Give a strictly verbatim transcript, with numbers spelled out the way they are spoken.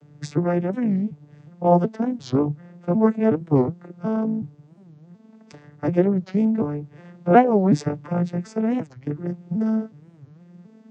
used to write every, all the time. So if I'm working on a book, um, I get a routine going. But I always have projects that I have to get written. Uh,